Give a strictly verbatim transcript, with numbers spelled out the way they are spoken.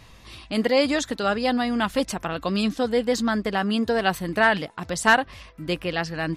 Entre ellos que todavía no hay una fecha para el comienzo de desmantelamiento de la central, a pesar de que las garantías